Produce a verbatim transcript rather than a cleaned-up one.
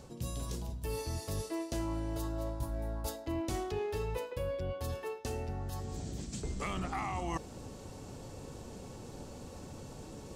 An hour.